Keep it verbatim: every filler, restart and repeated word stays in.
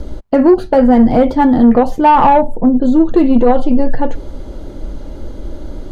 Er wuchs bei seinen Eltern in Goslar auf und besuchte die dortige katholische